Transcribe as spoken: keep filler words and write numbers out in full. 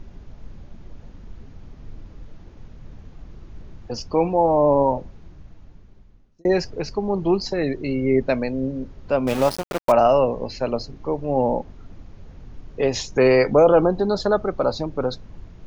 Es como, sí, es, es como un dulce y también, también lo hacen preparado, o sea, lo hacen como, este, bueno, realmente no sé la preparación, pero es